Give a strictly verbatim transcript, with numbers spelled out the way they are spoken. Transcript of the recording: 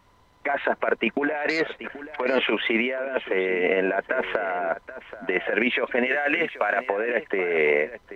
casas particulares fueron subsidiadas eh, en la tasa de servicios generales para poder este